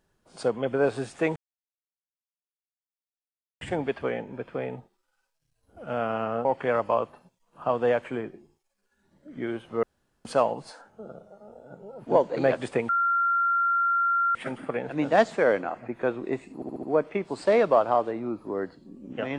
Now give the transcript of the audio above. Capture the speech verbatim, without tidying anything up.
So maybe there's a distinction between between uh, more clear about how they actually use verbs themselves. Uh, well, to make yeah. distinctions. For instance. I mean, that's fair enough, because if what people say about how they use words yeah. may